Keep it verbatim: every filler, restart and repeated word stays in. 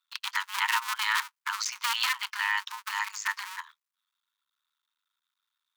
eta biharamunean auzitegian deklaratu behar izaten da.